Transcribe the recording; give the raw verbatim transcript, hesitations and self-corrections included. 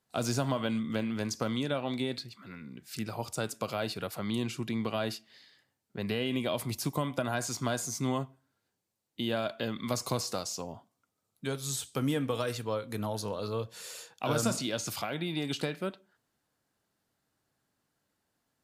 Also ich sag mal, wenn wenn wenn es bei mir darum geht, ich meine, viel Hochzeitsbereich oder Familienshooting-Bereich, wenn derjenige auf mich zukommt, dann heißt es meistens nur, ja, ähm, was kostet das so? Ja, das ist bei mir im Bereich aber genauso. Also, aber ähm, ist das die erste Frage, die dir gestellt wird?